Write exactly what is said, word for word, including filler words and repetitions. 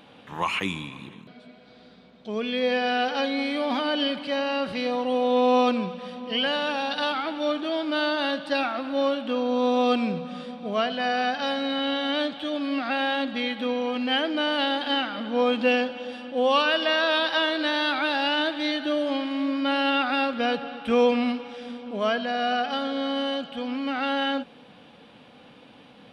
رحيم. قل يا أيها الكافرون لا أعبد ما تعبدون ولا أنتم عابدون ما أعبد ولا أنا عابد ما عبدتم ولا أنتم عابدون